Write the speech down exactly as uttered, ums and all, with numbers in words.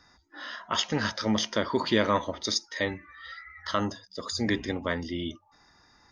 Алтан хатгамалтай хөх ягаан хувцас тань танд зогсон гэдэг нь байна лий.